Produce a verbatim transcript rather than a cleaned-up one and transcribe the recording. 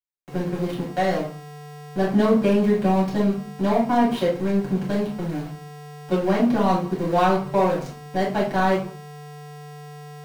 when provision failed. Let no danger daunt him, no hardship wring complaint from him, but went on through the wild forest, led by guides